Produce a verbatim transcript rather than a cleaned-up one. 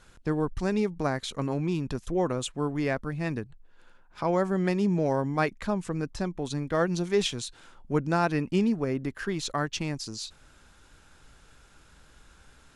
There were plenty of blacks on Omin to thwart us were we apprehended. However many more might come from the temples and gardens of Ishus would not in any way decrease our chances.